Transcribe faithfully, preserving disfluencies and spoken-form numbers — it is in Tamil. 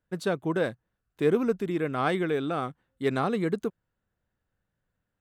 நெனச்சா கூட தெருவுல திரியுற நாய்கள எல்லாம் என்னால எடுத்து